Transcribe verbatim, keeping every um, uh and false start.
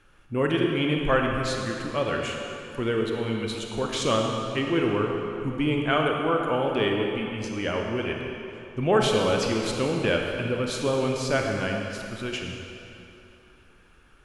Nor did it mean imparting his secret to others, for there was only Missus Cork's son, a widower, who being out at work all day would be easily outwitted, the more so as he was stone deaf and of a slow and saturnine disposition.